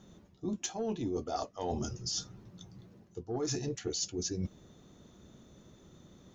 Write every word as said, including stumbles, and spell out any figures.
Who told you about omens? The boy's interest was in